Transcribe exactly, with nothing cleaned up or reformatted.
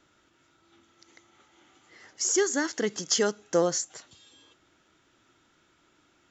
все завтра течет тост